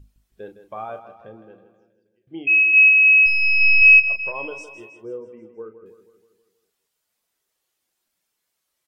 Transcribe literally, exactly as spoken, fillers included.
than five to ten minutes. Me, I promise it will be worth it.